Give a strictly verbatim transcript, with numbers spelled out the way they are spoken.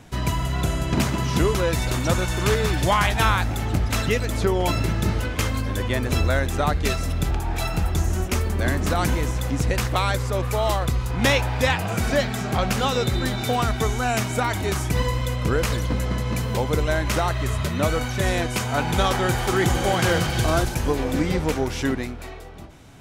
Schulis, another three. Why not? Give it to him. And again, this is Larentzakis. Larentzakis, he's hit five so far. Make that six. Another three-pointer for Larentzakis. Griffin over to Larentzakis. Another chance. Another three-pointer. Unbelievable shooting.